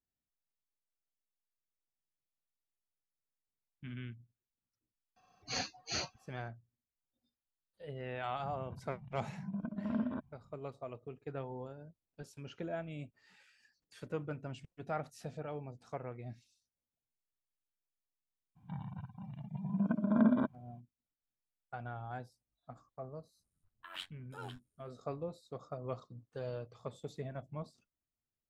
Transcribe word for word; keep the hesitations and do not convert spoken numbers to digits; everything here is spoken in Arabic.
إمم. سمعت. آآ آه بصراحة أخلّصه على طول كده و بس المشكلة يعني في طِب أنت مش بتعرف تسافر أول ما تتخرّج يعني. آه. أنا عايز أخلّص إمم، إمم. عايز أخلّص وآخ وآخُد تخصُّصي هنا في مصر